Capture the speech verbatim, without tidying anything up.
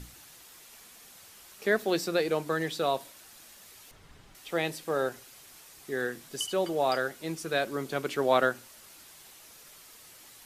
Carefully so that you don't burn yourself. Transfer your distilled water into that room temperature water.